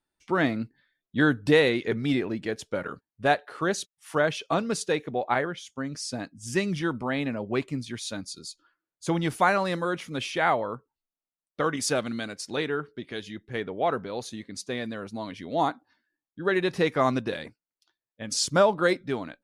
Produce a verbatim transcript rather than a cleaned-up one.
spring, your day immediately gets better. That crisp, fresh, unmistakable Irish Spring scent zings your brain and awakens your senses. So when you finally emerge from the shower, thirty-seven minutes later, because you pay the water bill so you can stay in there as long as you want, you're ready to take on the day and smell great doing it.